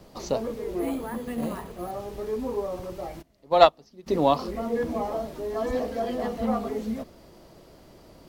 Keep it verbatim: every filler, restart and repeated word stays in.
Ça. Voilà, parce qu'il était noir.